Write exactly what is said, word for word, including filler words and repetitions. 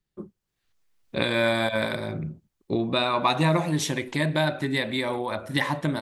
آه، وب- وبعديها اروح للشركات بقى، ابتدي ابيعه، ابتدي حتى